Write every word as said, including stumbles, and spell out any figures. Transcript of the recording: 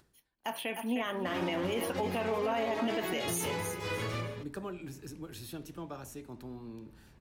A trefniannau newydd o garolau adnabyddus. Mais comment, je suis un petit peu embarrassé quand on